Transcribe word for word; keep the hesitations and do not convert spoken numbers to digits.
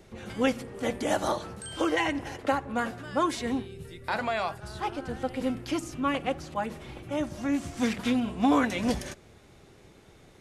with the devil, who then got my promotion. Out of my office. I get to look at him kiss my ex-wife every freaking morning.